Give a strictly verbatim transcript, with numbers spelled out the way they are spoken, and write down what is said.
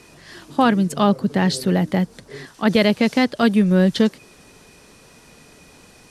harminc alkotás született. A gyerekeket a gyümölcsök